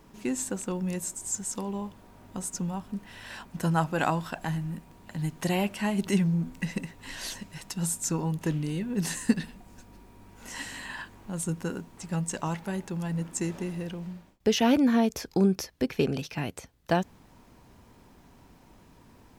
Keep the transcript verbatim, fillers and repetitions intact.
ist, also um jetzt solo was zu machen. Und dann aber auch ein, eine Trägheit im etwas zu unternehmen. Also die ganze Arbeit um eine C D herum. Bescheidenheit und Bequemlichkeit. Das